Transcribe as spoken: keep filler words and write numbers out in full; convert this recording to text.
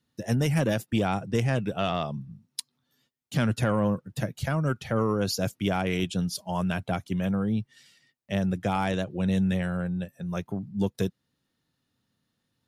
and they had F B I, they had um, counter-terror, te- counter-terrorist F B I agents on that documentary. And the guy that went in there and, and like looked at